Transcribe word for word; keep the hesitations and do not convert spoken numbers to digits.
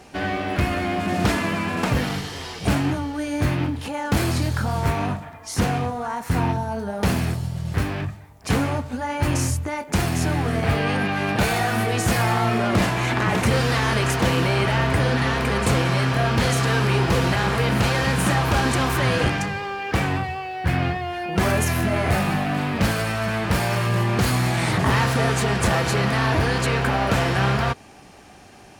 Touch and I heard you calling on